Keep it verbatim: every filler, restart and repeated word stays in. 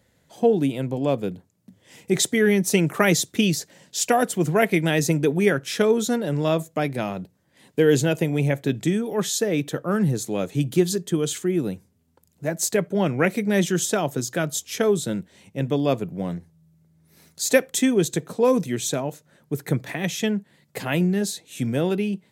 holy and beloved. Experiencing Christ's peace starts with recognizing that we are chosen and loved by God. There is nothing we have to do or say to earn His love. He gives it to us freely. That's step one. Recognize yourself as God's chosen and beloved one. Step two is to clothe yourself with compassion, kindness, humility,